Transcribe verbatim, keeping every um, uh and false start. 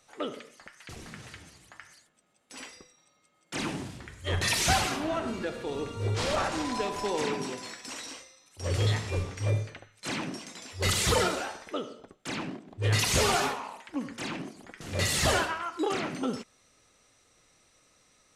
Wonderful, wonderful.